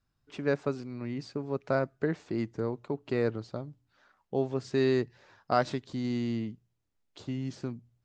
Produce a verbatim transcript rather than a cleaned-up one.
estiver fazendo isso, eu vou estar perfeito, é o que eu quero, sabe? Ou você acha que, que isso